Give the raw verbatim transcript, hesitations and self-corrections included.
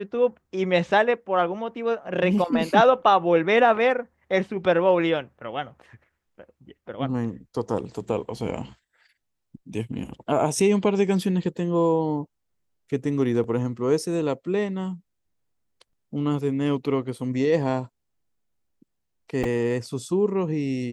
YouTube y me sale por algún motivo recomendado para volver a ver el Super Bowl León. Pero bueno, pero bueno. Man, total, total, o sea, Dios mío. A- Así hay un par de canciones que tengo, que tengo ahorita, por ejemplo, ese de La Plena, unas de Neutro que son viejas, que es Susurros y,